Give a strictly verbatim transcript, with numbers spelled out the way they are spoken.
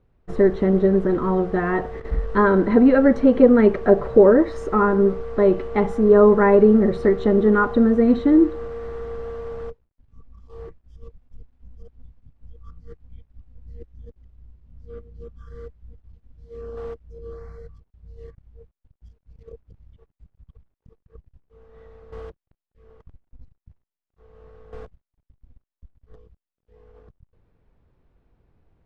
search engines and all of that. Um, have you ever taken like a course on like S E O writing or search engine optimization?